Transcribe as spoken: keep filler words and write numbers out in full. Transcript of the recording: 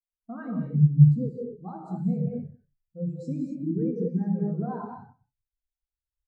Fine, and too. Lots of hair. Don't you see? You raise it rather a row.